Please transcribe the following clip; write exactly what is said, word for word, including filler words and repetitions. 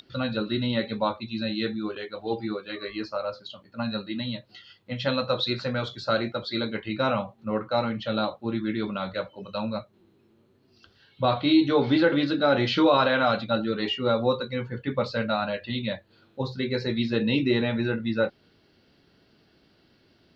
इतना जल्दी नहीं है कि बाकी चीज़ें ये भी हो जाएगा वो भी हो जाएगा, ये सारा सिस्टम इतना जल्दी नहीं है। इंशाल्लाह तफसील से मैं उसकी सारी तफसील इकट्ठी कर रहा हूँ, नोट कर रहा हूँ, इंशाल्लाह पूरी वीडियो बना के आपको बताऊँगा। बाकी जो विजिट वीज़ा का रेशियो आ रहा है ना, आजकल जो रेशियो है वो तकरीबन फिफ्टी परसेंट आ रहा है, ठीक है। उस तरीके से वीज़े नहीं दे रहे हैं विजिट वीज़ा